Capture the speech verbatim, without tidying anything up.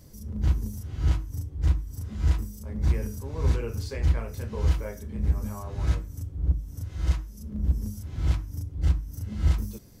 I can get a little bit of the same kind of tempo effect depending on how I want it.